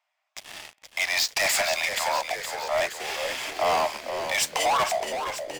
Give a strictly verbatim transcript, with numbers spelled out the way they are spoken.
It is definitely durable, right? Um, it's portable.